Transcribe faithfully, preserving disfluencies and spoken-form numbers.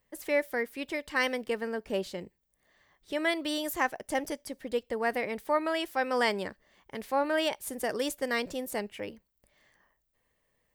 atmosphere for future time and given location. Human beings have attempted to predict the weather informally for millennia, and formally since at least the nineteenth century.